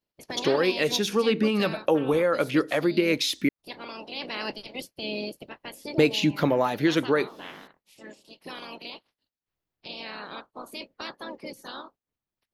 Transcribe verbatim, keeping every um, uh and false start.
Story, Espagnol, et and it's donc just je dis: really «Écoute, being av- heu, comment aware of your poursuis-tu everyday experience lire en anglais?» Bah, au début, c'était c'était pas facile, makes you mais come heu, alive. Here's a grâce à great moi, bah, je je lis qu'en anglais et heu, en français, pas tant que ça.